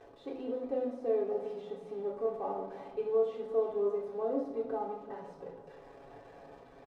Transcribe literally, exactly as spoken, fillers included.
She even turned so that he should see her profile in what she thought was its most becoming aspect.